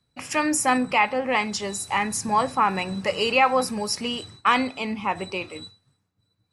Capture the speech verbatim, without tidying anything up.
Aside from some cattle ranches and small farming, the area was mostly uninhabited.